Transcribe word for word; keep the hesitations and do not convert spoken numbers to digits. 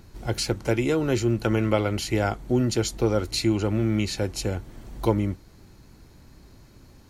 Acceptaria un Ajuntament valencià un gestor d'arxius amb un missatge com